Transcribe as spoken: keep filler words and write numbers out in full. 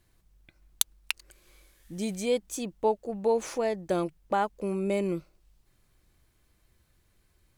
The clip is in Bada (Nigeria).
Didie ti poku bofué dan kpaku menu.